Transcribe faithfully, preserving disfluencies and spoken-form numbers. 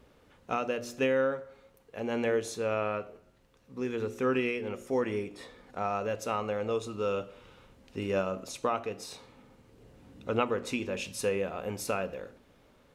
uh, that's there, and then there's uh, I believe there's a thirty-eight and a forty-eight uh, that's on there, and those are the the uh, sprockets, a number of teeth I should say, uh, inside there.